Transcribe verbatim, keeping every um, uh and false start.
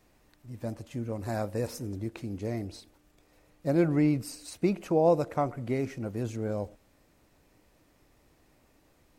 in the event that you don't have this in the New King James. And it reads, "Speak to all the congregation of Israel